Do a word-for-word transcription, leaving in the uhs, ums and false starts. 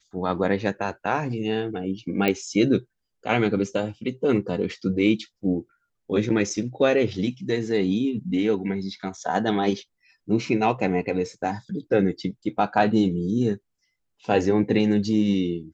Tipo, agora já tá tarde, né? Mas mais cedo, cara, minha cabeça tava fritando, cara. Eu estudei, tipo, hoje umas cinco horas líquidas aí, dei algumas descansadas, mas no final, cara, minha cabeça tava fritando. Eu tive que ir pra academia, fazer um treino de